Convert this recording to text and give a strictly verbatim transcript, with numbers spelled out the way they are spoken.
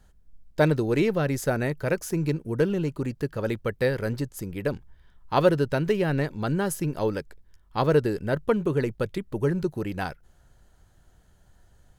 தனது ஒரே வாரிசான கரக் சிங்கின் உடல்நிலை குறித்து கவலைப்பட்ட ரஞ்சித் சிங்கிடம் அவரது தந்தையான மன்னா சிங் ஔலக் அவரது நற்பண்புகளைப் பற்றிப் புகழ்ந்து கூறினார்.